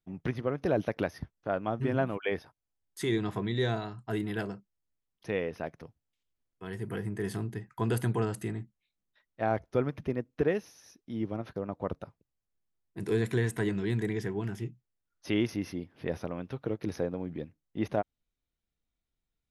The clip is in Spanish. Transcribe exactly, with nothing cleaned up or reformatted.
mm, principalmente la alta clase, o sea, más bien la Ujú. nobleza. Sí, de una familia adinerada. Sí, exacto. Parece, parece interesante. ¿Cuántas temporadas tiene? Actualmente tiene tres y van a sacar una cuarta. Entonces es que les está yendo bien, tiene que ser buena, sí. Sí, sí, sí, sí, hasta el momento creo que le está yendo muy bien. Y está